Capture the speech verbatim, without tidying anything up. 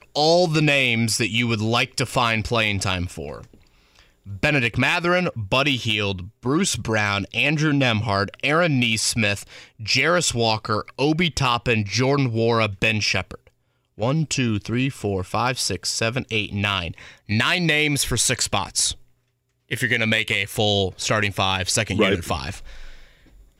all the names that you would like to find playing time for. Benedict Mathurin, Buddy Hield, Bruce Brown, Andrew Nembhard, Aaron Nesmith, Jarris Walker, Obi Toppin, Jordan Nwora, Ben Shepherd. One, two, three, four, five, six, seven, eight, nine. Nine names for six spots. If you're going to make a full starting five, second right. unit five.